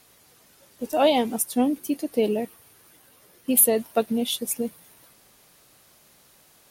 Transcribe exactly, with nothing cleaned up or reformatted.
“But I am a strong Tito Taylor,” he said pugnaciously.